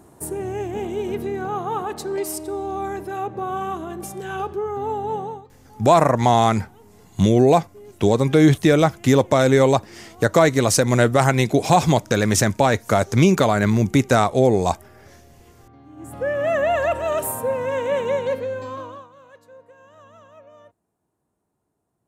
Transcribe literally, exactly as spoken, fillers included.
Savior, to restore the bonds now broke. Varmaan mulla, tuotantoyhtiöllä, kilpailijoilla ja kaikilla semmoinen vähän niin kuin hahmottelemisen paikka, että minkälainen mun pitää olla.